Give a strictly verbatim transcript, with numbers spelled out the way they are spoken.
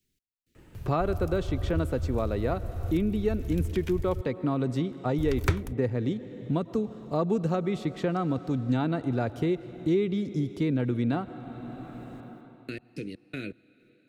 ಭಾರತದ ಶಿಕ್ಷಣ ಸಚಿವಾಲಯ, Indian institute of technology I I T Delhi ಮತ್ತು ಅಬುಧಾಬಿ ಶಿಕ್ಷಣ ಮತ್ತು ಜ್ಞಾನ ಇಲಾಖೆ ಎ ಡಿ ಇ ಕೆ ನಡುವಿನ